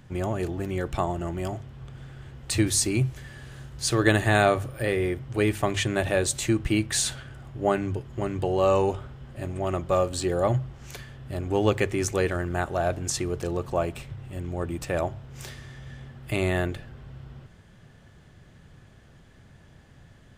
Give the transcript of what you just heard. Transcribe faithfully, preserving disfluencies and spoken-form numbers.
a linear polynomial, two c. So we're going to have a wave function that has two peaks, one, one below and one above zero. And we'll look at these later in MATLAB and see what they look like in more detail. And